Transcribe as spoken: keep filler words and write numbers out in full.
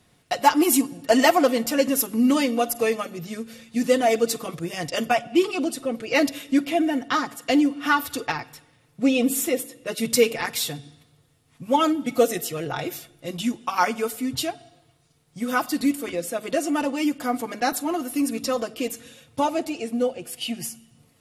That means you, a level of intelligence of knowing what's going on with you, you then are able to comprehend. And by being able to comprehend, you can then act, and you have to act. We insist that you take action. One, because it's your life, and you are your future. You have to do it for yourself. It doesn't matter where you come from. And that's one of the things we tell the kids. Poverty is no excuse.